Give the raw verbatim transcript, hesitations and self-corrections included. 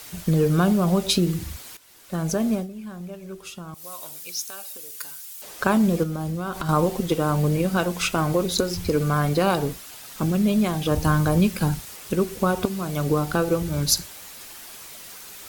Nibimanywaho ki Tanzania n'ihanga ririkushangwa omu East Africa kandi nirimanywa ahabw'okugira ngu niyo harikushangwa orushozi Kilimanjaro hamwe n'enyanja Tanganyika erikukwata omwanya gwa kabiri omu nsi.